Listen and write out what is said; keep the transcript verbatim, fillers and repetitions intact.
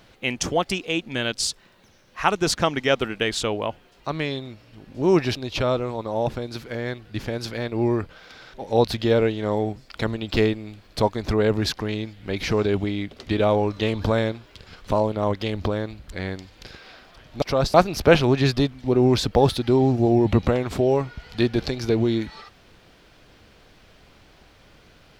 in twenty-eight minutes. How did this come together today so well? I mean, we were just in each other on the offensive end, defensive end. We were all together, you know, communicating, talking through every screen, make sure that we did our game plan, following our game plan, and not trust, nothing special. We just did what we were supposed to do, what we were preparing for, did the things that we